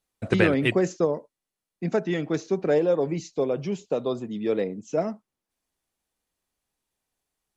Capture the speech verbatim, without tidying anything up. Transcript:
Io in questo, infatti io in questo trailer ho visto la giusta dose di violenza